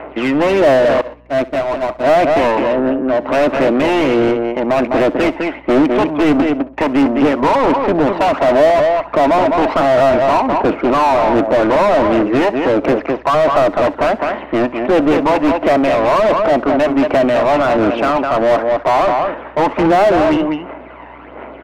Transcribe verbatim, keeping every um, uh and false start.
Jumelé, euh, quand on apprend que notre être aimé est maltraité, il y a eu toutes des, des débats aussi pour ça, à savoir comment on peut s'en rendre compte, que souvent on n'est pas là, on visite, qu'est-ce qui se passe entre-temps. Il y a eu tout le débat des caméras, est-ce qu'on peut mettre des caméras dans les chambres pour savoir ce qui se passe? Au final, oui.